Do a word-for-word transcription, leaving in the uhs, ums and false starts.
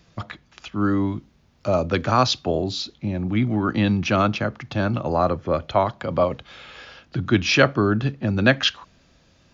through uh, the Gospels, and we were in John chapter ten, a lot of uh, talk about the Good Shepherd, and the next